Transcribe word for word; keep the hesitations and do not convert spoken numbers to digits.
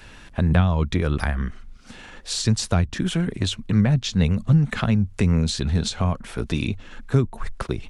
And now, dear lamb, since thy tutor is imagining unkind things in his heart for thee, go quickly,